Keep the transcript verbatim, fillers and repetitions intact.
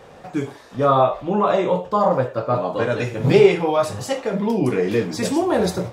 Ja mulla ei oo tarvetta katsoa. V H S sekä Blu-ray-levy. Siis mun mielestä